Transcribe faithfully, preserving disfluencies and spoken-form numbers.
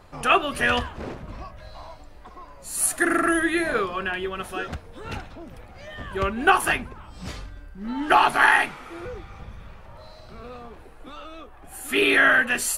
Double kill! Screw you! Oh, now you want to fight? You're nothing! Nothing! Fear the